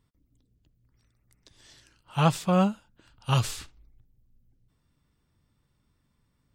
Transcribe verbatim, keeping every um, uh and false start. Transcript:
Afa, af.